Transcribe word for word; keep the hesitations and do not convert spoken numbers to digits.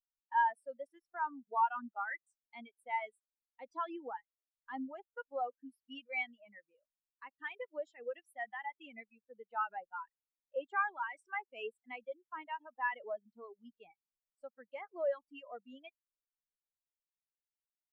Uh, so this is from Wadon Gart, and it says, I tell you what, I'm with the bloke who speed ran the interview. I kind of wish I would have said that at the interview for the job I got. H R lies to my face, and I didn't find out how bad it was until a week in. So forget loyalty or being a